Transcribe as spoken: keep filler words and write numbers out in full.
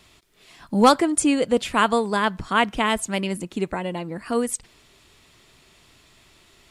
Welcome to the Travel Lab Podcast. My name is Nikita Brown and I'm your host.